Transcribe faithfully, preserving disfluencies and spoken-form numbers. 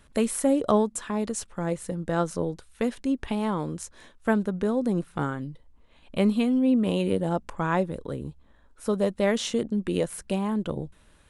They say old Titus Price embezzled fifty pounds from the building fund, and Henry made it up privately so that there shouldn't be a scandal.